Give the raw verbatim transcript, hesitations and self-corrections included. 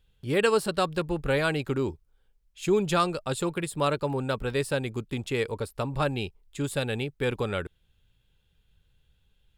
ఏడవ శతాబ్దపు ప్రయాణీకుడు షూన్జాంగ్ అశోకుడి స్మారకం ఉన్న ప్రదేశాన్ని గుర్తించే ఒక స్తంభాన్ని చూశానని పేర్కొన్నాడు.